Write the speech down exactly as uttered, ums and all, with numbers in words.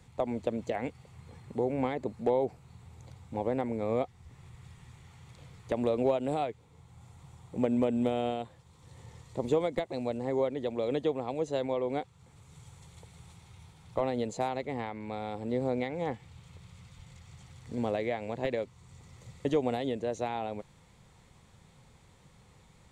tông châm chẵn, bốn máy tục bô, một phẩy năm ngựa. Trọng lượng quên nữa thôi. Mình mình thông số máy cắt này mình hay quên cái trọng lượng, nói chung là không có xe mô luôn á. Con này nhìn xa thấy cái hàm hình như hơi ngắn ha, nhưng mà lại gần mới thấy được. Nói chung mình hãy nhìn xa xa là mình